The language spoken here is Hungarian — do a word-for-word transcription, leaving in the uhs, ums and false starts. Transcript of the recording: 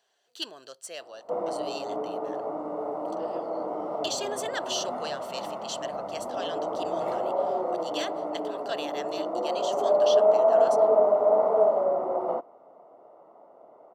Kimondott cél volt az ő életében. És én azért nem sok olyan férfit ismerek, aki ezt hajlandó kimondani, hogy igen, nekem a karrieremnél igenis fontosabb például az,